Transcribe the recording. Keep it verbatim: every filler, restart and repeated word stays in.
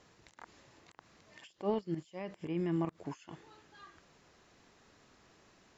что означает время маркуша